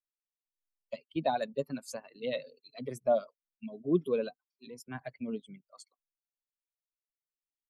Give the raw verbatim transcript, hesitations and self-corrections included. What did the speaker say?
تأكيد على الdata نفسها، اللي هي الaddress ده موجود والّا لأ، اللي اسمها acknowledgement أصلًا.